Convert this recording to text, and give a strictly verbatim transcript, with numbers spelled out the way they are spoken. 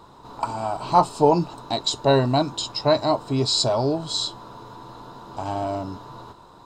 Uh, have fun, experiment, try it out for yourselves. Um,